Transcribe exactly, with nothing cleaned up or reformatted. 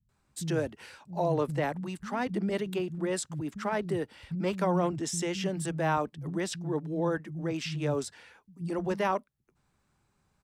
Stood all of that. We've tried to mitigate risk. We've tried to make our own decisions about risk-reward ratios, you know, without